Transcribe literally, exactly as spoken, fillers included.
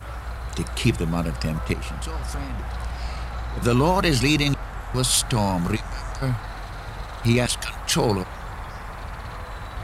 to keep them out of temptation. So, friend, if the Lord is leading you to a storm, remember, He has control of